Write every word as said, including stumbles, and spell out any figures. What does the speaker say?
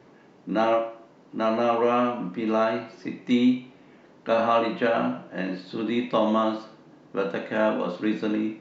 Naraina Pillai, Siti Khalijah and Sudhir Thomas Vadaketh was recently